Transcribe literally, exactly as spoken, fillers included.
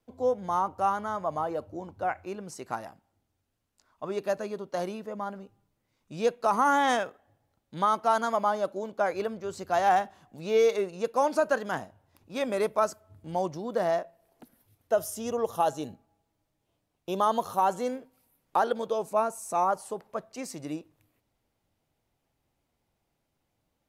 को मा काना व मा यकून का इल्म सिखाया। अब ये कहता है ये तो तहरीफ है मानवी, ये कहाँ है मा काना व मा यकून का इल्म जो सिखाया है, ये ये कौन सा तर्जमा है? ये मेरे पास मौजूद है तफसीरुल खाजिन, इमाम खाजिन अल मुतवफ़ा सात सौ पच्चीस हिजरी,